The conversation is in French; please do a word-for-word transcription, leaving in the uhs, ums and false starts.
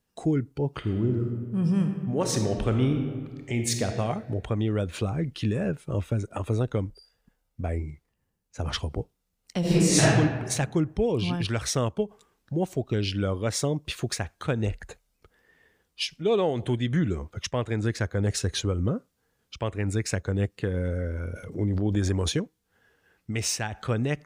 coule pas Chloé. Là. Mm-hmm. Moi, c'est mon premier indicateur, mon premier red flag qui lève en, fais, en faisant comme, ben, ça marchera pas. Ça coule, ça coule pas, je, ouais. je le ressens pas. Moi, il faut que je le ressente, puis il faut que ça connecte. Je, là, là, on est au début, là. Fait que je suis pas en train de dire que ça connecte sexuellement. Je suis pas en train de dire que ça connecte euh, au niveau des émotions. Mais ça connecte